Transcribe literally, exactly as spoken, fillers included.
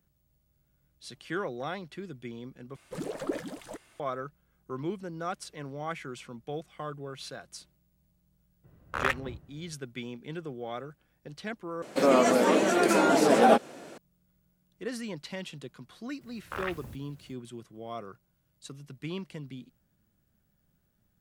Secure a line to the beam and before water, remove the nuts and washers from both hardware sets. Gently ease the beam into the water and temporarily... It is the intention to completely fill the beam cubes with water so that the beam can be